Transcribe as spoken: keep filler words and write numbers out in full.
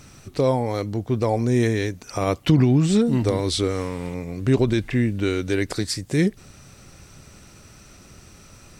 Temps, beaucoup d'années à Toulouse, mmh. dans un bureau d'études d'électricité.